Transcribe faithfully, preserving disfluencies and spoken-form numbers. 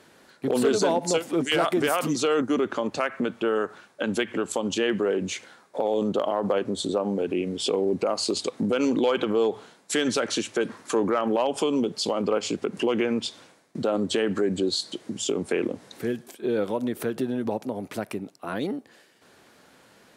Gibt es denn überhaupt noch äh, wir, wir haben sehr guten Kontakt mit der Entwickler von JBridge und arbeiten zusammen mit ihm. So, das ist, wenn Leute will vierundsechzig Bit Programm laufen mit zweiunddreißig Bit Plugins, dann JBridge ist zu empfehlen. Fällt, äh, Rodney, fällt dir denn überhaupt noch ein Plugin ein?